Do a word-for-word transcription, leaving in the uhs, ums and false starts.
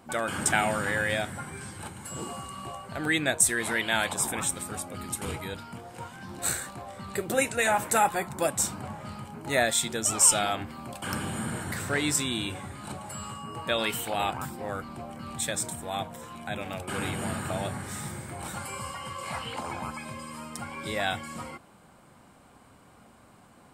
Dark Tower area. I'm reading that series right now. I just finished the first book. It's really good. Completely off topic, but yeah, she does this um, crazy belly flop or chest flop. I don't know what do you want to call it. Yeah.